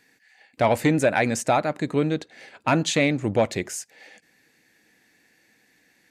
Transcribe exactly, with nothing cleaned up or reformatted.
Daraufhin sein eigenes Startup gegründet, Unchained Robotics.